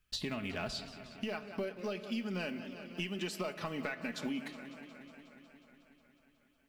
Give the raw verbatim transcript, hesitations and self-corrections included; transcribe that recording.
You don't need us. Yeah, but like even then, even just the coming back next week,